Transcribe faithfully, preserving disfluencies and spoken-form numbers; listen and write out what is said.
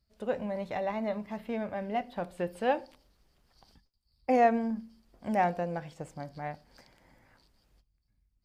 drücken, wenn ich alleine im Café mit meinem Laptop sitze. Ähm, ja, und dann mache ich das manchmal.